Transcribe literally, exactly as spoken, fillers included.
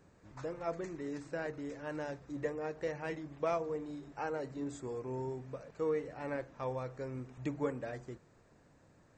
don abin da ya sa dai ana idan aka yi hari ba wani ana jin tsoro kawai ana hawa kan duk wanda ake